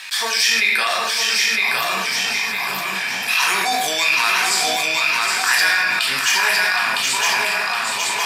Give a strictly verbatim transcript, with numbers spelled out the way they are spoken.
풀어주십니까? 풀어주십니까? 바르고 고운 바르고 고운 가장 김초롱 김초롱